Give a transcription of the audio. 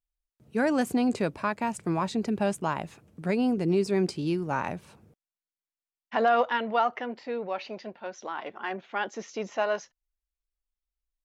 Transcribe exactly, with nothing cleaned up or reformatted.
You're listening to a podcast from Washington Post Live, bringing the newsroom to you live. Hello and welcome to Washington Post Live. I'm Frances Stead Sellis.